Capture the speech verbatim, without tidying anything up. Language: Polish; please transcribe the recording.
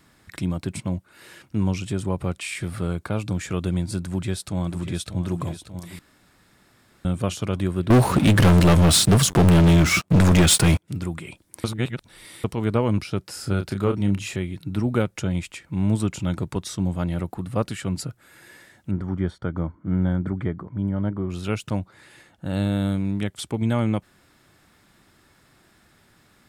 klimatyczną możecie złapać w każdą środę między dwudziestą a dwudziestą drugą. Wasz radiowy duch i gram dla was do wspomnianej już dwudziestej drugiej. Opowiadałem przed tygodniem, dzisiaj druga część muzycznego podsumowania roku dwa tysiące dwudziestego drugiego. Minionego już zresztą, jak wspominałem na